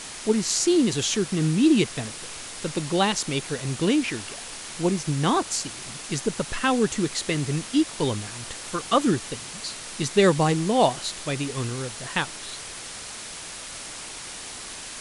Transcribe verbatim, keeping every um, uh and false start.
What is seen is a certain immediate benefit that the glassmaker and glazier get. What is not seen is that the power to expend an equal amount for other things is thereby lost by the owner of the house.